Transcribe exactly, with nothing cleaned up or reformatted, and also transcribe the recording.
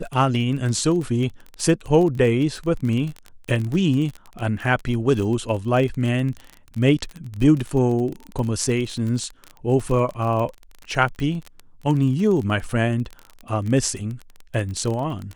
Aline and Sophie sit whole days with me, and we, unhappy widows of life men, made beautiful conversations over our chappie. Only you, my friend, are missing, and so on.